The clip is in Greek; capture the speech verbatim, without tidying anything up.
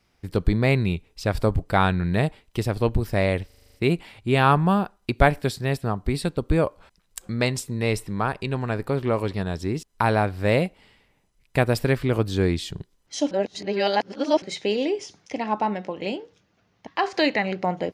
συνειδητοποιημένοι σε αυτό που κάνουν και σε αυτό που θα έρθει, ή άμα υπάρχει το συναίσθημα πίσω, το οποίο μεν συναίσθημα είναι ο μοναδικός λόγος για να ζεις, αλλά δε καταστρέφει λίγο τη ζωή σου. Σοφρόψετε γιόλα τους φίλους, την αγαπάμε πολύ. Αυτό ήταν λοιπόν το